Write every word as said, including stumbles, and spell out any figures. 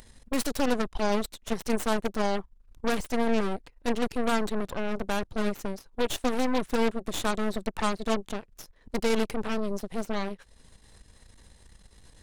Mister Tulliver paused just inside the door, resting on Luke, and looking round him at all the bad places, which for him were filled with the shadows of departed objects, the daily companions of his life.